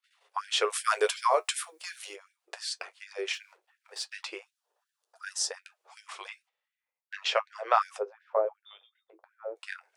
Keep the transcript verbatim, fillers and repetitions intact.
I shall find it hard to forgive you this accusation, Miss Etty, I said hopefully, and shut my mouth as if I would not speak to her again.